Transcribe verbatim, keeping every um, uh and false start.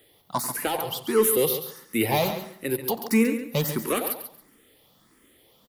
Als het gaat om speelsters die hij in de top tien heeft gebracht,